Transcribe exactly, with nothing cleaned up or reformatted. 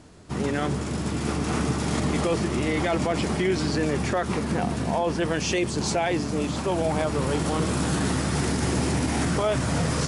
you know. It goes, you got a bunch of fuses in the truck, all different shapes and sizes, and you still won't have the right one. But